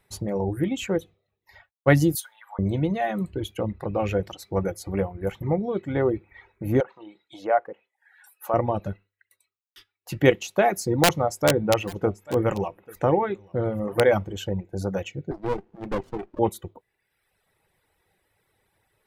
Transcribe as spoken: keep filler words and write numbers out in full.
смело увеличивать. Позицию его не меняем, то есть он продолжает располагаться в левом верхнем углу. Это левый верхний якорь формата. Теперь читается, и можно оставить даже вот этот оверлап. Второй э, вариант решения этой задачи — это сделать небольшой отступ.